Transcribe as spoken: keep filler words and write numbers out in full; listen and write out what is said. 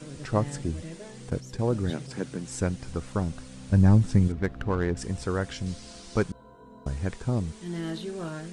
Trotsky that telegrams had been sent to the front announcing the victorious insurrection, but had come. And as you are,